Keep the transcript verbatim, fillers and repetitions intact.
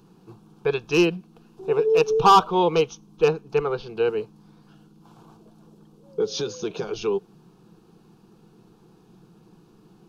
But it did. It was, it's parkour meets de Demolition Derby. That's just the casual...